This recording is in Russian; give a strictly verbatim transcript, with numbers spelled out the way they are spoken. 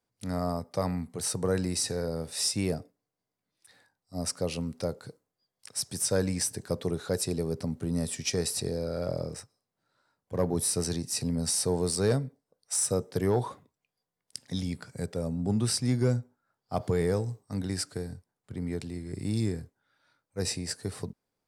А, Там собрались э, все, а, скажем так, специалисты, которые хотели в этом принять участие э, по работе со зрителями с ОВЗ, с трех лиг. Это Бундеслига, АПЛ, английская премьер-лига, и российская футбол.